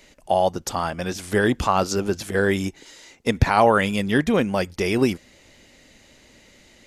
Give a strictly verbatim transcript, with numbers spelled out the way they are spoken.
all the time. And it's very positive. It's very empowering. And you're doing like daily